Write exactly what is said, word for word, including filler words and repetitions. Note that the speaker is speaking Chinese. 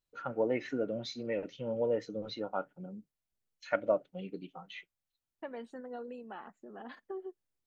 看过类似的东西，没有听闻过类似的东西的话，可能猜不到同一个地方去。特别是那个利马是吗？